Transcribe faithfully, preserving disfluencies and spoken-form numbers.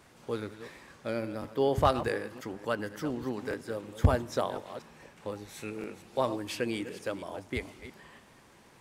或者呃多方的主观的注入的这种穿凿，或者是望文生义的这毛病。